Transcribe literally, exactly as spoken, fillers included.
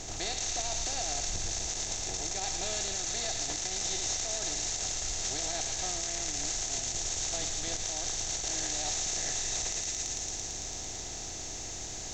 Bed stopped up. If we got mud in our bit and we can't get it started, we'll have to turn around and, and take the bit apart, clear it out.